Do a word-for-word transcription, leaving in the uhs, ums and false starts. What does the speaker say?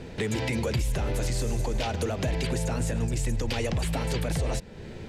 Mi tengo a distanza, sì sono un codardo, l'avverti quest'ansia, non mi sento mai abbastanza, ho perso la